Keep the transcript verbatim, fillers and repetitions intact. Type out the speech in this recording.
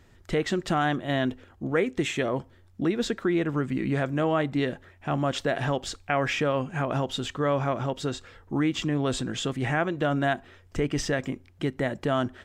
Take some time and rate the show. Leave us a creative review. You have no idea how much that helps our show, how it helps us grow, how it helps us reach new listeners. So if you haven't done that, take a second, get that done.